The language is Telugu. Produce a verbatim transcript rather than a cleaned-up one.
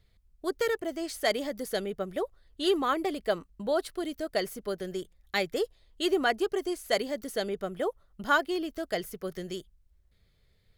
ఉత్తరప్రదేశ్ సరిహద్దు సమీపంలో, ఈ మాండలికం భోజ్పురితో కలిసిపోతుంది, అయితే ఇది మధ్యప్రదేశ్ సరిహద్దు సమీపంలో బాఘేలితో కలిసిపోతుంది.